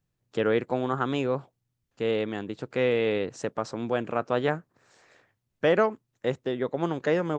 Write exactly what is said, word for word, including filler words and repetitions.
Quiero ir con unos amigos que me han dicho que se pasa un buen rato allá, pero este, yo como nunca he ido, me